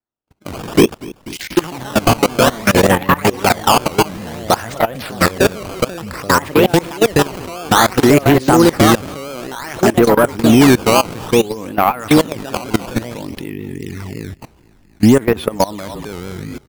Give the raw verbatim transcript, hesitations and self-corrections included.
Det var hvert muligt for en række. Det virker som om, at